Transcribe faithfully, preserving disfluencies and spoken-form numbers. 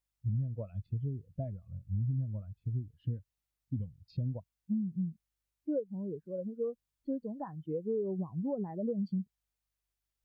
迎面过来，其实也代表了明信片过来，其实也是一种牵挂。嗯嗯，这位朋友也说了，他说就是总感觉这个网络来的恋情